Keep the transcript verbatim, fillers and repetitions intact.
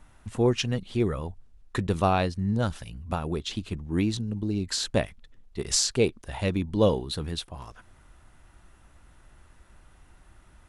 unfortunate hero could devise nothing by which he could reasonably expect to escape the heavy blows of his father.